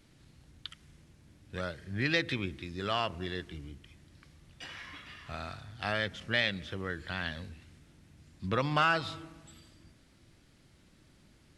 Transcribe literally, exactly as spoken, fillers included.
the relativity, the law of relativity. Uh, I have explained several times. Brahma's